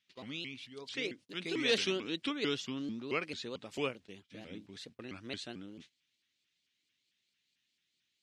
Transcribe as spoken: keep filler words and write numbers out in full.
comicio. Sí, el turbio, es un, el turbio es un lugar que se vota fuerte. O sea, se ponen las mesas.